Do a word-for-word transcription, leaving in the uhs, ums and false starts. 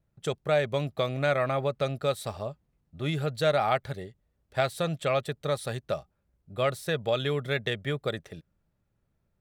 ଚୋପ୍ରା ଏବଂ କଙ୍ଗନା ରଣାୱତଙ୍କ ସହ ଦୁଇହଜାର ଆଠରେ ଫ୍ୟାଶନ୍ ଚଳଚ୍ଚିତ୍ର ସହିତ ଗଡ଼ସେ ବଲିଉଡରେ ଡେବ୍ୟୁ କରିଥିଲେ ।